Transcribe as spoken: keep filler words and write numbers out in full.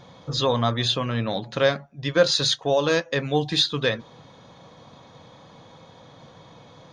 zona vi sono inoltre diverse scuole e molti studenti.